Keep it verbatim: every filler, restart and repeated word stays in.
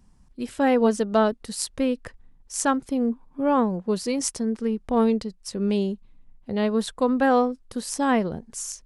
If I was about to speak, something wrong was instantly pointed to me, and I was compelled to silence.